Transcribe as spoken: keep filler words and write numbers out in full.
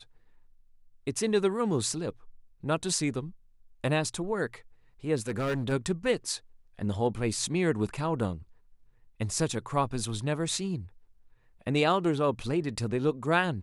It's into the room he'll slip, not to see them. And as to work, he has the garden dug to bits, and the whole place smeared with cow dung, and such a crop as was never seen. And the alders all plaited till they look grand,